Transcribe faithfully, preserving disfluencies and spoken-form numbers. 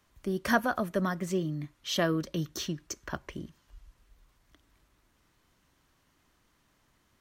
The cover of the magazine showed a cute puppy.